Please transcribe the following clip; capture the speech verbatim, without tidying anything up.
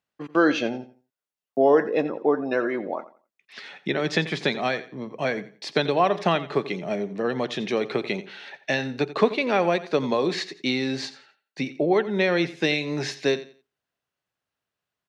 version, board and ordinary one? You know, it's interesting. I I spend a lot of time cooking. I very much enjoy cooking. And the cooking I like the most is the ordinary things that